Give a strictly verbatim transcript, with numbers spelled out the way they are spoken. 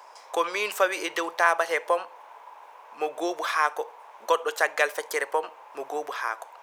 ko min fawi e dow tabate pom mo goobu haako goɗɗo caggal feccere pom mo goobu haako